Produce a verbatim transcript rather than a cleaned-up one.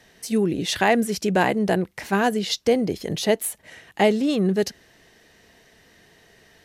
Juli schreiben sich die beiden dann quasi ständig in Chats. Eileen wird